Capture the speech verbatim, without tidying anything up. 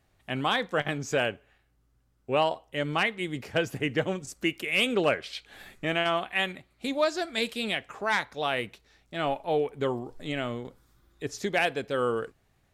And my friend said, well, it might be because they don't speak English, you know, and he wasn't making a crack like, you know, oh, they're, you know, it's too bad that they're